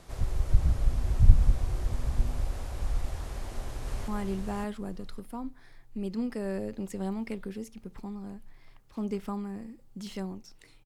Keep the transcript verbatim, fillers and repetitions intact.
À l'élevage ou à d'autres formes, mais donc, euh, donc c'est vraiment quelque chose qui peut prendre, euh, prendre des formes euh, différentes.